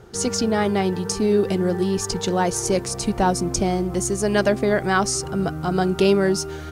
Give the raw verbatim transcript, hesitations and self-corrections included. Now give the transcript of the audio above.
sixty-nine ninety-two and released July sixth two thousand ten. This is another favorite mouse um, among gamers.